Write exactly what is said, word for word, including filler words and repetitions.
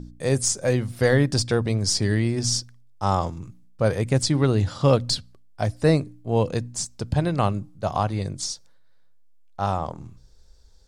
it's a very disturbing series, um, but it gets you really hooked. I think, well, it's dependent on the audience. Um,